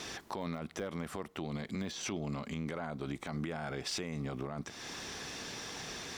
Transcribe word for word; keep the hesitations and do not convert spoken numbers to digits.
con alterne fortune, nessuno in grado di cambiare segno durante